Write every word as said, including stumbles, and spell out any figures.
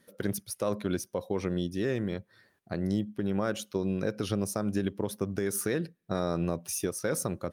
в принципе, сталкивались с похожими идеями, они понимают, что это же на самом деле просто ди эс эл а, над си эс эс,